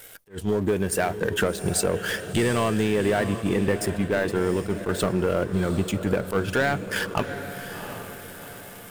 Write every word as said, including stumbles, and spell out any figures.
there's more goodness out there, trust me. So get in on the uh, the I D P index if you guys are looking for something to, you know, get you through that first draft. I'm